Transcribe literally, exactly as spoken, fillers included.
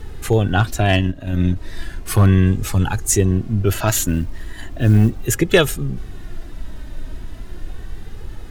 Vor- und Nachteilen ähm, von, von Aktien befassen. Ähm, es gibt ja